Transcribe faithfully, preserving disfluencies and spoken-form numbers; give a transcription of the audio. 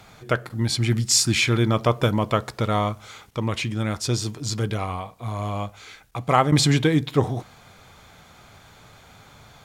tak myslím, že víc slyšeli na ta témata, která ta mladší generace zvedá. A, a právě myslím, že to je i trochu